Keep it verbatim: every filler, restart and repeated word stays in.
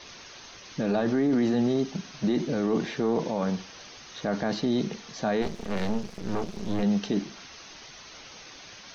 The library recently did a roadshow on Sarkasi Said and Look Yan Kit.